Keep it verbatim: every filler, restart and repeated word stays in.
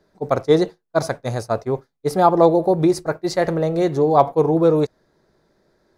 को परचेज कर सकते हैं साथियों। इसमें आप लोगों को बीस प्रैक्टिस सेट मिलेंगे जो आपको रूबरू